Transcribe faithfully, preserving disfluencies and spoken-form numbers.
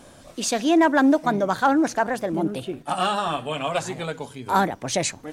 Y seguían hablando cuando bajaban los cabras del monte. Ah, bueno, ahora sí que lo he cogido. Ahora, pues eso.